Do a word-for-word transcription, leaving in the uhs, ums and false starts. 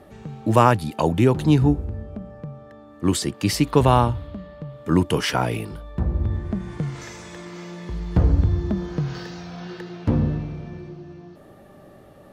Uvádí audioknihu Lucy Kysiková, Plutošain.